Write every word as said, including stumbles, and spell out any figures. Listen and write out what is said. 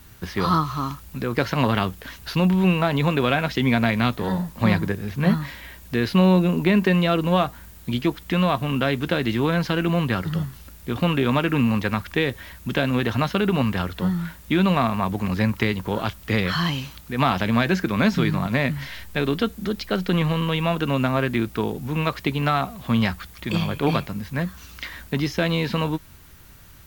ですよ。はあはあ、でお客さんが笑う、その部分が日本で笑えなくちゃ意味がないなと、うん、翻訳でですね、うん、でその原点にあるのは戯曲っていうのは本来舞台で上演されるものであると、うん、で本で読まれるものじゃなくて舞台の上で話されるものであるというのが、うん、まあ、僕の前提にこうあって、はい、でまあ当たり前ですけどね、そういうのはね、うんうん、だけどどどっちかというと日本の今までの流れでいうと文学的な翻訳っていうのが割と多かったんですね。で実際にその